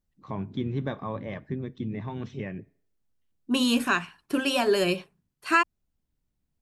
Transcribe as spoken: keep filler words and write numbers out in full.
ของกินที่แบบเอาแอบขึ้นมากินในห้องเรียนมีค่ะทุเรียนเลย